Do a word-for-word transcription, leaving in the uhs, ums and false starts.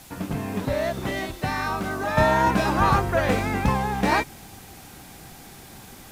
You led me down the road to heartbreak.